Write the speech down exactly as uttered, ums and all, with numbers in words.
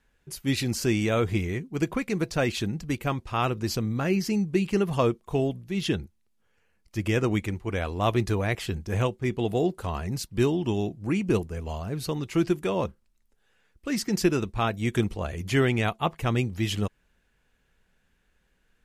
It's Vision C E O here with a quick invitation to become part of this amazing beacon of hope called Vision. Together we can put our love into action to help people of all kinds build or rebuild their lives on the truth of God. Please consider the part you can play during our upcoming Vision.